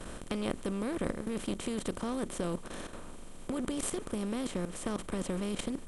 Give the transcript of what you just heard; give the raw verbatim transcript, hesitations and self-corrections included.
And yet the murder, if you choose to call it so, would be simply a measure of self-preservation.